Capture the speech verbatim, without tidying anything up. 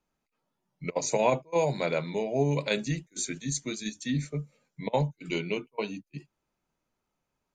Dans son rapport, Madame Moreau indique que ce dispositif manque de notoriété.